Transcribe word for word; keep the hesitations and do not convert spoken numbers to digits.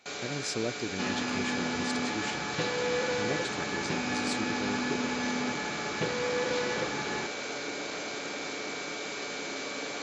and has selected an educational institution, the next requisite is a suitable equipment.